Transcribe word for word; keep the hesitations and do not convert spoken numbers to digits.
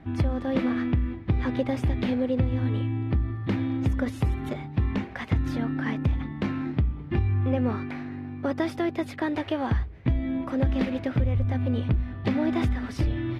ちょうど今吐き出した煙のように少しずつ形を変えて。でも私といた時間だけはこの煙と触れるたびに思い出してほしい。